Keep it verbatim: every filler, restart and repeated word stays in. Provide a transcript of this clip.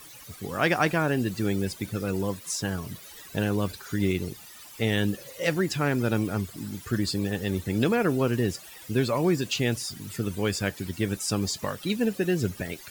before. I, I got into doing this because I loved sound and I loved creating. And every time that I'm, I'm producing anything, no matter what it is, there's always a chance for the voice actor to give it some spark, even if it is a bank